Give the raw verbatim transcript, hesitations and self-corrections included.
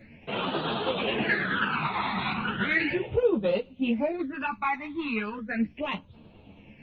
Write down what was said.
And to prove it, he holds it up by the heels and slaps.